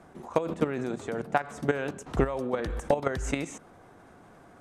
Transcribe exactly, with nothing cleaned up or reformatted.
How to reduce your tax bill, grow wealth overseas.